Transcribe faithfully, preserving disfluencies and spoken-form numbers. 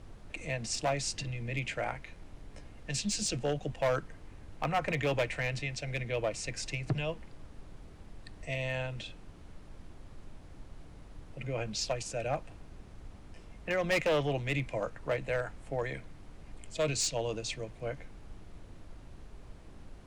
and slice to new MIDI track. And since it's a vocal part, I'm not going to go by transients, I'm going to go by sixteenth note. And we'll go ahead and slice that up. And it'll make a little MIDI part right there for you. So I'll just solo this real quick.